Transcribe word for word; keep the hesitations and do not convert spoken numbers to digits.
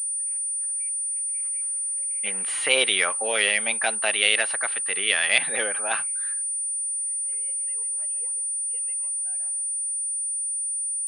¿En serio? Uy, a mí me encantaría ir a esa cafetería, ¿eh? De verdad.